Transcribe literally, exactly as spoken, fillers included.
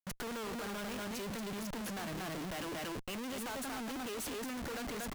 రూపంలోనే జీతం తీసుకుంటున్నారని తెలిపారు. ఎనిమిది శాతం మంది కేసులను కూడా